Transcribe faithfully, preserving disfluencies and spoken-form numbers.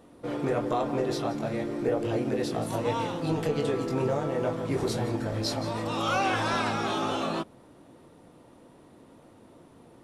मेरा बाप मेरे साथ आया, मेरा भाई मेरे साथ आया, इनका ये जो इत्मीनान है ना, ये हुसैन का है सामने।